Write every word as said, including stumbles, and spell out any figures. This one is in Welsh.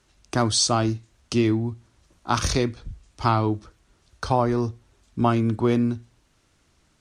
Gawsai, giw, achub, pawb, coel, maen gwyn,